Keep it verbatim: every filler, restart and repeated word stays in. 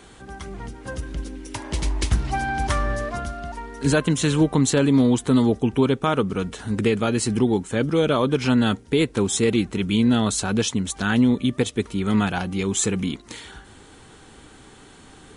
Zatim se zvukom selimo u ustanovu kulture Parobrod, gde je dvadeset drugog februara održana peta u seriji tribina o sadašnjem stanju i perspektivama radija u Srbiji.